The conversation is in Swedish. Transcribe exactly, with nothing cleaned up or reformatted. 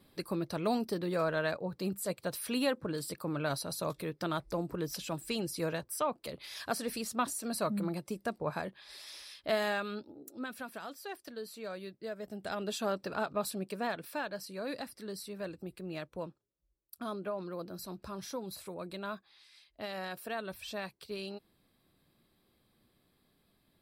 det kommer ta lång tid att göra det och det är inte säkert att fler poliser kommer lösa saker utan att de poliser som finns gör rätt saker. Alltså det finns massor med saker mm. man kan titta på här. Um, men framförallt så efterlyser jag ju, jag vet inte, Anders sa att det var så mycket välfärd, alltså jag efterlyser ju väldigt mycket mer på andra områden som pensionsfrågorna, eh, föräldraförsäkring.